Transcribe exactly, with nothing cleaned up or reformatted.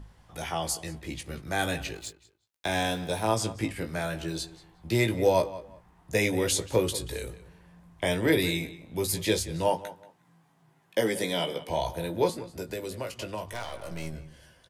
the House impeachment managers. And the House impeachment managers did what they were supposed to do, and really was to just knock everything out of the park. And it wasn't that there was much to knock out. I mean,